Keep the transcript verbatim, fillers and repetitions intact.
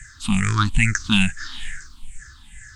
photo. I think the